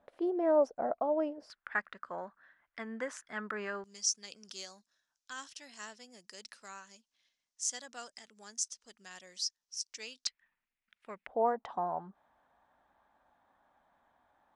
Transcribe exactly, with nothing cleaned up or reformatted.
Females are always practical, and this embryo, Miss Nightingale, after having a good cry, set about at once to put matters straight for poor Tom.